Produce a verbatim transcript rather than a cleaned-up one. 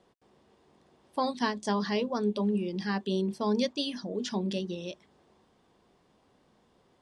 方法就喺運動員下面放一啲好重嘅嘢